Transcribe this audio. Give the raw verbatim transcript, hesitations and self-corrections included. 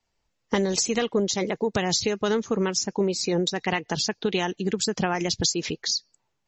En el si del Consell de Cooperació poden formar-se comissions de caràcter sectorial i grups de treball específics.